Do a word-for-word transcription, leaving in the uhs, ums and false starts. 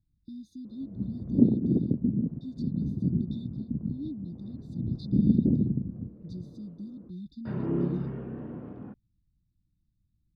ऐसी भी बुरे दिन आते हैं कि जब इस जिंदगी का कोई मतलब समझ नहीं आता, जिससे दिल बैठने लगता है।